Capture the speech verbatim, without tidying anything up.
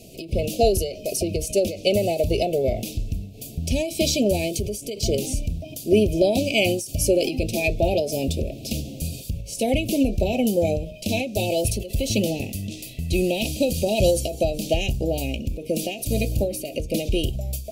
You can close it, but so you can still get in and out of the underwear. Tie fishing line to the stitches. Leave long ends so that you can tie bottles onto it. Starting from the bottom row, tie bottles to the fishing line. Do not put bottles above that line because that's where the corset is going to be.